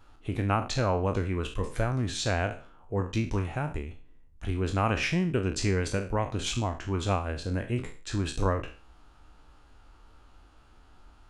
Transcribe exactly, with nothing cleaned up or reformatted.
He could not tell whether he was profoundly sad or deeply happy, but he was not ashamed of the tears that brought the smart to his eyes and the ache to his throat.